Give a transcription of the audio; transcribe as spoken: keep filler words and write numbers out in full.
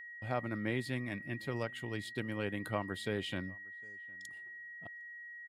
have an amazing and intellectually stimulating conversation.